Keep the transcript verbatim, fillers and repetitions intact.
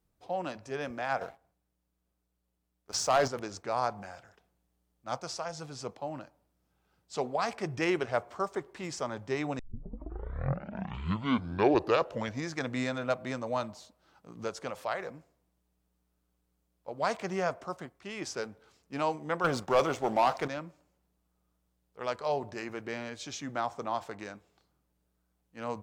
opponent didn't matter. The size of his God mattered, not the size of his opponent. So why could David have perfect peace on a day when he, he didn't know at that point he's going to be ended up being the one that's going to fight him? But why could he have perfect peace? And, you know, remember his brothers were mocking him? They're like, oh, David, man, it's just you mouthing off again. You know,